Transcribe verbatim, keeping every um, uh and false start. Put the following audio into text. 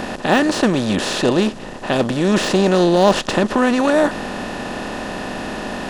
Answer me, you silly. Have you seen a lost temper anywhere?